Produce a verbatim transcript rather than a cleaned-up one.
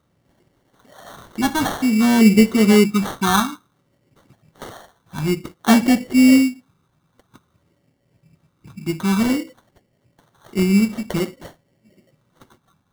La partie va être décorée pour ça, avec un tapis décoré et une étiquette.